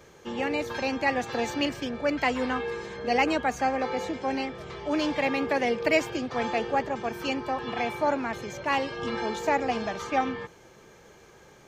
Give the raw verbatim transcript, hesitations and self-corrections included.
millones frente a los tres mil cincuenta y uno del año pasado, lo que supone un incremento del tres coma cincuenta y cuatro por ciento, reforma fiscal, impulsar la inversión.